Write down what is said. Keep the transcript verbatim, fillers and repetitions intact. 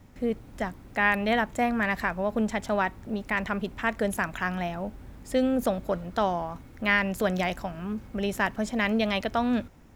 คือจากการได้รับแจ้งมานะคะเพราะว่าคุณชัชวัฒน์มีการทำผิดพลาดเกินสามครั้งแล้วซึ่งส่งผลต่องานส่วนใหญ่ของบริษัทเพราะฉะนั้นยังไงก็ต้อง